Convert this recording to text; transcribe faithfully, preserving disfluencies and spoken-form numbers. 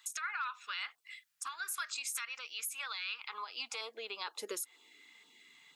start off with, tell us what you studied at U C L A and what you did leading up to this.